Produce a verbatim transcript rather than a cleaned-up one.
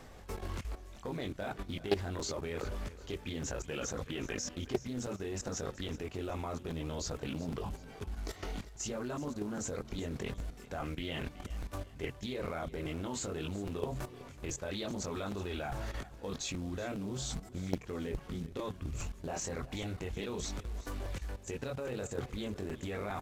Comenta y déjanos saber qué piensas de las serpientes y qué piensas de esta serpiente que es la más venenosa del mundo. Si hablamos de una serpiente también de tierra venenosa del mundo, estaríamos hablando de la Oxyuranus microlepidopus, la serpiente feroz. Se trata de la serpiente de tierra